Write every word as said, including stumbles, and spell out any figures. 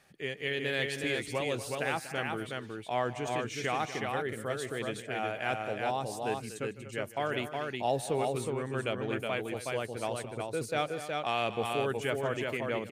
in, in N X T, as well as staff members, are just in shock and very frustrated uh, at the loss that he took to Jeff Hardy. Also, it was rumored, I believe Fightful Select had also put this out uh, before Jeff Hardy came down with